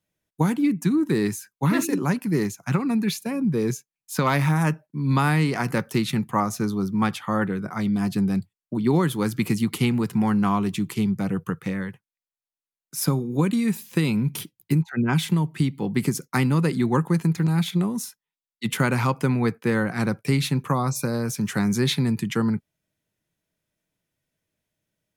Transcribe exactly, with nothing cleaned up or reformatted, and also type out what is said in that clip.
why do you do this? Why is it like this? I don't understand this. So I had, my adaptation process was much harder, I imagine, than yours was, because you came with more knowledge, you came better prepared. So what do you think international people, because I know that you work with internationals, you try to help them with their adaptation process and transition into German.